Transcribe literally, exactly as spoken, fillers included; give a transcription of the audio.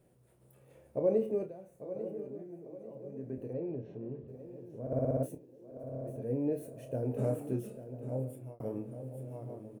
Aber nicht nur das, aber nicht nur rühmen uns auch in den Bedrängnissen, was Bedrängnis standhaftes Ausharren.